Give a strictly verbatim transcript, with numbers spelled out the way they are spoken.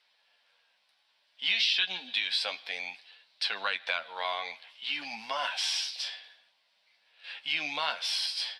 You shouldn't do something to right that wrong. You must. You must.